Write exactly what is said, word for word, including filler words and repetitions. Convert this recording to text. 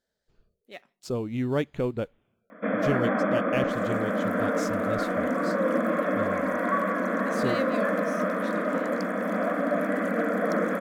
Yeah. So you write code that generates that actually generates your .cs files. Um, so,